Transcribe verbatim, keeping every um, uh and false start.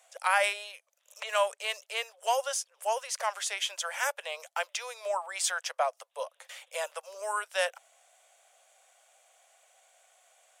I, you know, in, in while this while these conversations are happening, I'm doing more research about the book, and the more that